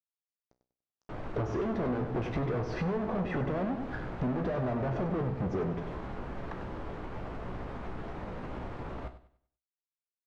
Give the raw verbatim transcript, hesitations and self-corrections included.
Das Internet besteht aus vielen Computern, die miteinander verbunden sind.